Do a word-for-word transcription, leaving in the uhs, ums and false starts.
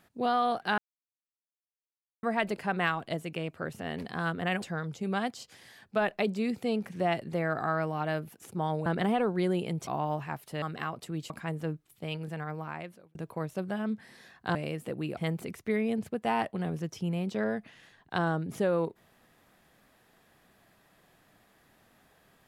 Well, uh, I've never had to come out as a gay person, um, and I don't term too much, but I do think that there are a lot of small, um, and I had a really int- all have to come out to each all kinds of things in our lives over the course of them, uh, ways that we hence experience with that when I was a teenager. Um, so